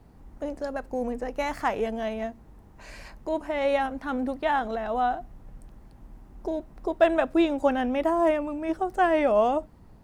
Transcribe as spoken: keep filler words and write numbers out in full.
มึงเจอแบบกูมึงจะแก้ไขยังไงอะกูพยายามทำทุกอย่างแล้วอะกูกูเป็นแบบผู้หญิงคนนั้นไม่ได้อะมึงไม่เข้าใจหรอ